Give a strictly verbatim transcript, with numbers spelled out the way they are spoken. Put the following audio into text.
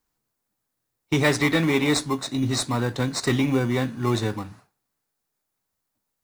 He has written various books in his mother tongue, Stellingwervian Low German.